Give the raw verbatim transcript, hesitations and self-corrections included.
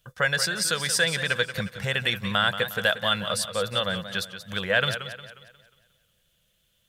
apprentices. So we're seeing a bit of a competitive market for that one, I suppose, not on just Willie Adams.